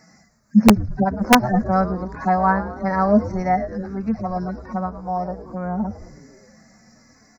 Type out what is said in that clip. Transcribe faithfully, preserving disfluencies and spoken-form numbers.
Because like, because I've never been to Taiwan, and I always say that it's really have a lot, have a more than Korea.